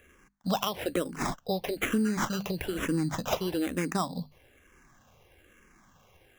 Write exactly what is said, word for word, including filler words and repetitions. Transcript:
were alpha dogs, all continuously competing and succeeding at their goal.